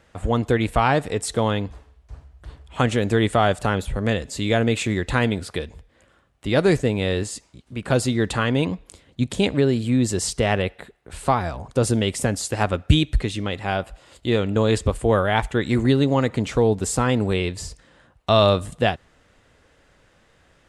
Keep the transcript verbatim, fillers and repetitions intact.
one thirty-five, it's going one hundred thirty-five times per minute. So you got to make sure your timing's good. The other thing is, because of your timing, you can't really use a static file. It doesn't make sense to have a beep because you might have, you know, noise before or after it. You really want to control the sine waves of that.